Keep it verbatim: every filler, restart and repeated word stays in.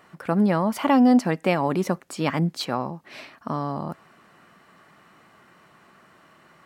그럼요. 사랑은 절대 어리석지 않죠. 어,